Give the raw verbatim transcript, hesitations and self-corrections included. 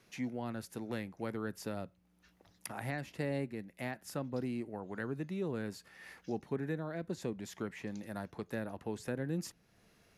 you want us to link, whether it's a, a hashtag and at somebody or whatever the deal is, we'll put it in our episode description, and I put that, I'll post that on Instagram.